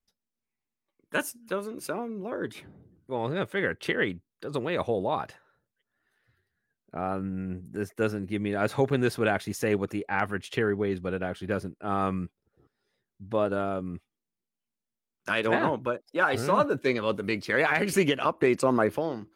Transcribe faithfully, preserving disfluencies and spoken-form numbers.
That doesn't sound large. Well, I figure a cherry doesn't weigh a whole lot. Um, this doesn't give me. I was hoping this would actually say what the average cherry weighs, but it actually doesn't. Um, but um, I don't yeah. know. But yeah, I, I saw know. the thing about the big cherry. I actually get updates on my phone.